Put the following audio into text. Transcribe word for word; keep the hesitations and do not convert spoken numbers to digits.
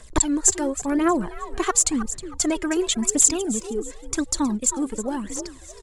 But I must go for an hour, perhaps two, to make arrangements for staying with you till Tom is over the worst.